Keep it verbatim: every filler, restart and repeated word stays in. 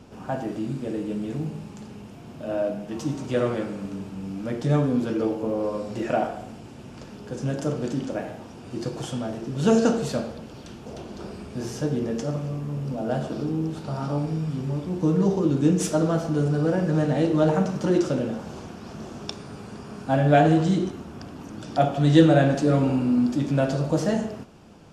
هذا دي قال يميرو بتيت جرام مكينة ويمزلوا بحرا كتنتر بتيت راح يتكسو مالتي بزاف تكسو السبي نتر ولا شلو استعاروا يموتوا كله كله جنس الماس لازم نبرة لما نعيد ولا حد خطر يدخلنا أنا بعد يجي أبت مجمع أنا تيرم تيتنا تتكسه